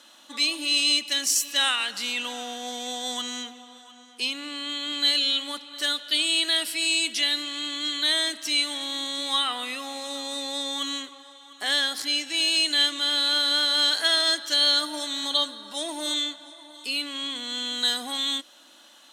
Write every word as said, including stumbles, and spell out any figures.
به تستعجلون إن المتقين في جنات وعيون آخذين ما آتاهم ربهم إنهم